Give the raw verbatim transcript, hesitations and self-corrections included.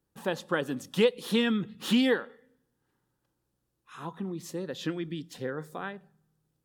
manifest presence. Get him here. How can we say that? Shouldn't we be terrified?